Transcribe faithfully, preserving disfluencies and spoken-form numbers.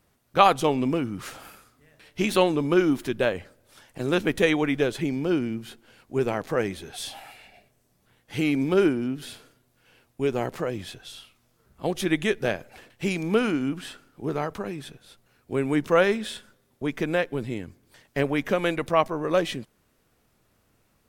God's on the move. He's on the move today. And let me tell you what he does. He moves with our praises. He moves with our praises. I want you to get that. He moves with our praises. When we praise, we connect with him. And we come into proper relation.